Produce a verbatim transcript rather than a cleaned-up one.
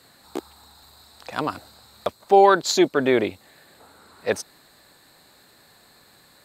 Come on. A Ford Super Duty. It's